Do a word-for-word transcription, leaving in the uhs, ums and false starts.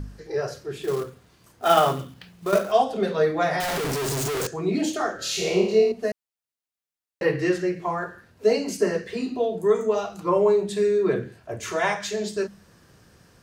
Yes, for sure. Um, but ultimately what happens is, is this. When you start changing things at a Disney park, things that people grew up going to and attractions that